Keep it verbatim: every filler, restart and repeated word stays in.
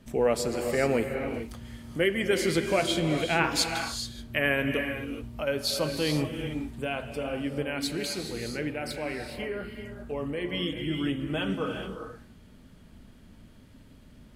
for us as a family. Maybe this is a question you've asked, and it's something that uh, you've been asked recently, and maybe that's why you're here, or maybe you remember